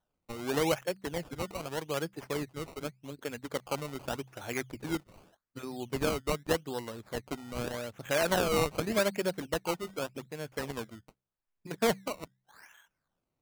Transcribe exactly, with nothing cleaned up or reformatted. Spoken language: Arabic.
ولو احتجت ناس نوت انا برضه عرفت شويه نوت وناس ممكن اديك ارقامهم يساعدوك في حاجات كتير، وبجد ده بجد والله. لكن فانا خلينا انا كده في الباك اوفيس وهتلاقينا الثاني موجود.